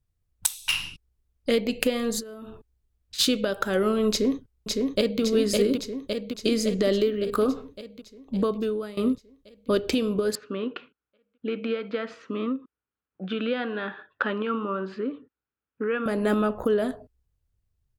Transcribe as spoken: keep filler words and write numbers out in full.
Eddie Kenzo, Sheebah Karungi, Eddie Wizzy, Eazy Dalrymple, Bobi Wine, Otim Bosmic, Lydia Jasmine, Juliana Kanyomozi, Rema Namakula,